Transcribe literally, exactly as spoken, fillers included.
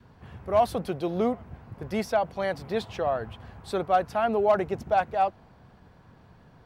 but also to dilute the desal plant's discharge so that by the time the water gets back out